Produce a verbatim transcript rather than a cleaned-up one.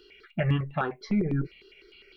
And then type two